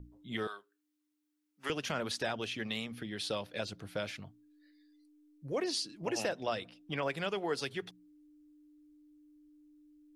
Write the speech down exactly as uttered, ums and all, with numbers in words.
you're really trying to establish your name for yourself as a professional. What is what is that like? You know, like in other words, like you're